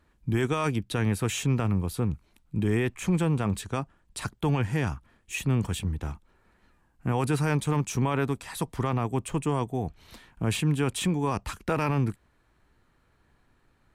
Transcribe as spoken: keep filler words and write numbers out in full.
뇌과학 입장에서 쉰다는 것은 뇌의 충전장치가 작동을 해야 쉬는 것입니다. 어제 사연처럼 주말에도 계속 불안하고 초조하고 심지어 친구가 닥달하는 느낌